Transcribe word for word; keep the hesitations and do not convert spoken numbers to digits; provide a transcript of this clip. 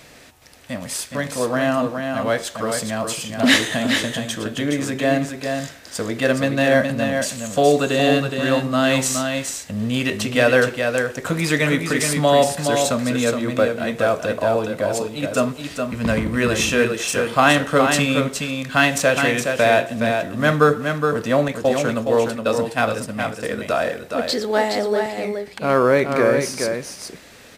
And we sprinkle, and we sprinkle around. around. My wife's grossing My wife's out, so she's not really paying attention to her duties again. again. So we get them so in there, in there, and then fold it in, in real nice, real nice, and knead it together. It together. The cookies are going to be pretty small because there's so many of you, but I doubt that all of you guys will eat them, even though you really should. They're high in protein, high in saturated fat, and if you remember, remember, we're the only culture in the world that doesn't have it as a mainstay of the diet. Which is why I live here. All right, guys.